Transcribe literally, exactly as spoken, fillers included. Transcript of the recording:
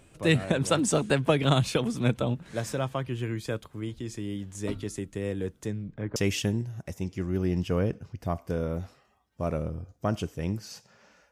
Il me semble qu'il sortait pas grand-chose, mettons. La seule affaire que j'ai réussi à trouver, c'est qu'il disait que c'était le tin... Station. I think you really enjoy it. We talked uh, about a bunch of things.